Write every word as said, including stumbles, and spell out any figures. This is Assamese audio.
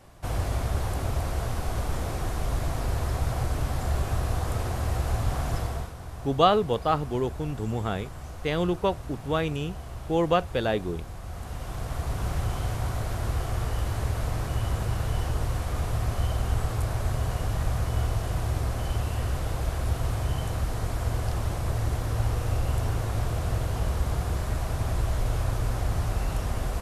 কোবাল বতাহ বৰষুণ ধুমুহাই তেওঁলোকক উটুৱাই নি কৰবাত পেলায়গৈ